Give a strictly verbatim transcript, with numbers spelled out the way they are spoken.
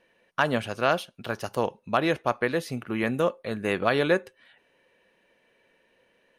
Años atrás rechazó varios papeles incluyendo el de Violet